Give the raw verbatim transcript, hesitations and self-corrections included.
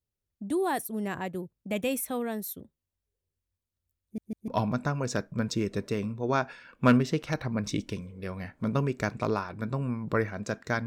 duwatsu na ado da dai sauransu ออกมาตั้งบริษัทบัญชีจะเจ๊งเพราะว่ามันไม่ใช่แค่ทำบัญชีเก่งอย่างเดียวไงมันต้องมีการตลาดมันต้องบริหารจัดการ